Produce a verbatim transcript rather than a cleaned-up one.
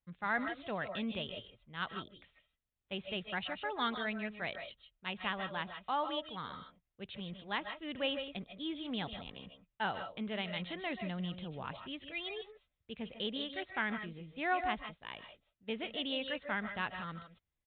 From farm to store in days, not weeks. They stay fresher for longer in your fridge. My salad lasts all week long, which means less food waste and easy meal planning. Oh, and did I mention there's no need to wash these greens? Because eighty acres Farms uses zero pesticides. Visit eighty acres farms dot com